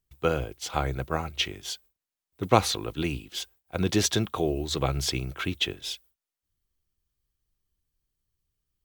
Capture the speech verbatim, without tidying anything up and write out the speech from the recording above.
birds high in the branches, the rustle of leaves, and the distant calls of unseen creatures.